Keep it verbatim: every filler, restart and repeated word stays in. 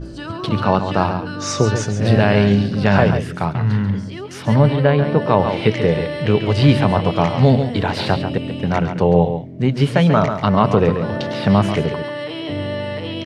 一気に変わった時代じゃないですか。その時代とかを経てるおじい様とかもいらっしゃってってなると、で実際今あの後でお聞きしますけど、